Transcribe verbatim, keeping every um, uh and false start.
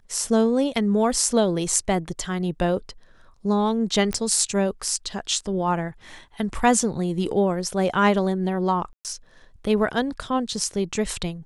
Slowly and more slowly sped the tiny boat. Long, gentle strokes touched the water, and presently the oars lay idle in their locks. They were unconsciously drifting,